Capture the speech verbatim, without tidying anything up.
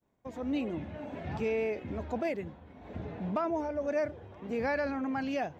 Osornino, que nos cooperen. Vamos a lograr llegar a la normalidad.